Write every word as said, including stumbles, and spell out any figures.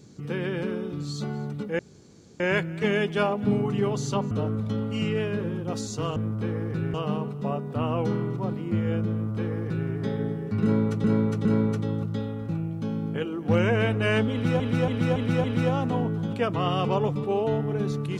Es, es que ya murió Zapata y era Sante, Zapata un valiente. El buen Emiliano que amaba a los pobres quiso